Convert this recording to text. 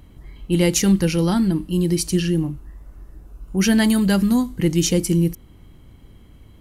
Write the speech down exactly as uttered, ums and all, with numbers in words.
или о чем-то желанном и недостижимом. Уже на нем давно предвещательница